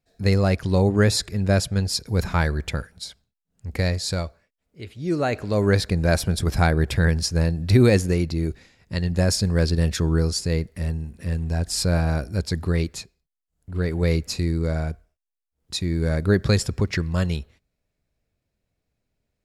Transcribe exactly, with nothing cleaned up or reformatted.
they like low-risk investments with high returns. Okay, so if you like low-risk investments with high returns, then do as they do and invest in residential real estate, and and that's uh, that's a great great way to uh, to a uh, great place to put your money.